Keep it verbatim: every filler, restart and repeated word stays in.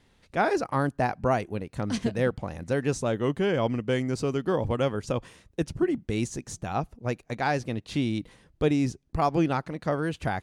Guys aren't that bright when it comes to their plans. They're just like, okay, I'm going to bang this other girl, whatever. So it's pretty basic stuff. Like, a guy's going to cheat, but he's probably not going to cover his tracks